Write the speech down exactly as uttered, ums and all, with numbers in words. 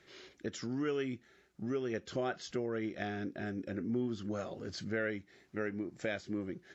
It's really, really a taut story, and, and, and it moves well. It's very, very move, fast moving.